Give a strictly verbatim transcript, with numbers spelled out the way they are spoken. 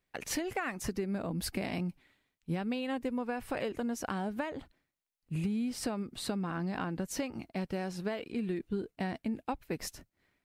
tilgang til det med omskæring. Jeg mener, det må være forældrenes eget valg. Ligesom så mange andre ting er deres valg i løbet af en opvækst.